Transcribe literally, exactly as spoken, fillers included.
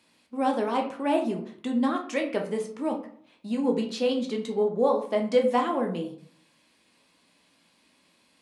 Brother, I pray you, do not drink of this brook. You will be changed into a wolf and devour me."